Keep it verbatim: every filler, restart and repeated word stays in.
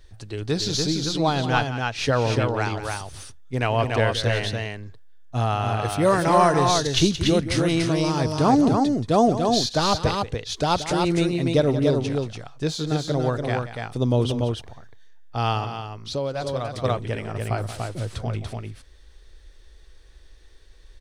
to do. This, this is this, this is why I'm not, I'm not Cheryl, Cheryl Ralph, Ralph. You know, up you know, there saying, saying uh, uh, if you're if an you're artist, artist, keep, keep your dream, dream alive. alive. Don't, don't, don't, don't stop, stop it. it. Stop, stop dreaming and get a real, get a real job. job. This is this not going to work, work out for the most, for the most part. Um, so that's so what that's what I'm getting on a five, five, twenty, twenty.